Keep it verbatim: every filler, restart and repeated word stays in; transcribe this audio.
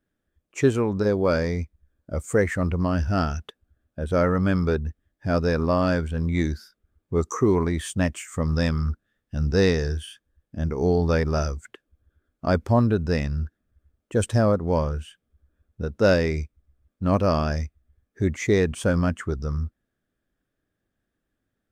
chiseled their way afresh onto my heart as I remembered how their lives and youth were cruelly snatched from them and theirs and all they loved. I pondered then just how it was that they, not I, who'd shared so much with them,